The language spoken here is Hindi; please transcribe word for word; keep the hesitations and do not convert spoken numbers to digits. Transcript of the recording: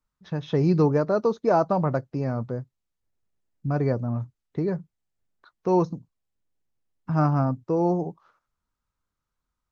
श- शहीद हो गया था तो उसकी आत्मा भटकती है यहाँ पे। मर गया था मैं। ठीक है। तो उस हाँ हाँ तो